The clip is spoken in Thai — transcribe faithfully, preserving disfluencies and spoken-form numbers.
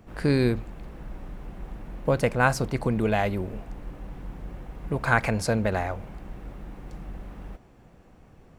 คือโปรเจกต์ล่าสุดที่คุณดูแลอยู่ลูกค้าแคนเซิลไปแล้ว